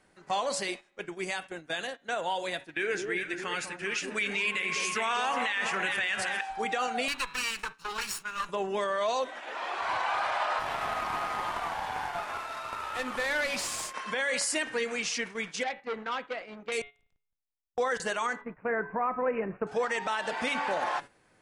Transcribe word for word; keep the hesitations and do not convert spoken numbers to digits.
policy, but do we have to invent it? No, all we have to do is read the Constitution. We need a strong national defense. We don't need to be the policeman of the world. And very, very simply, we should reject and not get engaged in wars that aren't declared properly and supported by the people.